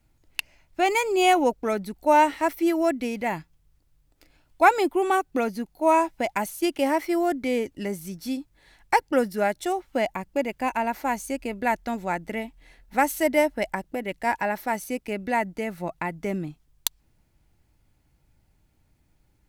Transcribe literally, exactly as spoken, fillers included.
Ƒe nenie wòkplɔ dukɔa hafi woɖee ɖa? Kwame Nkrumah kplɔ dukɔa ƒe asieke hafi woɖee le zi dzi. Ekplɔ dua tso ƒe akpe ɖeka alafa asieke blaatɔ̃ vɔ adre va se ɖe ƒe akpe ɖeka alafa asieke blaade vɔ ade me.